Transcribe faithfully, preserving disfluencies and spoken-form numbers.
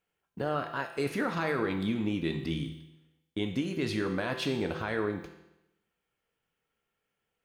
Now, I, if you're hiring, you need Indeed. Indeed is your matching and hiring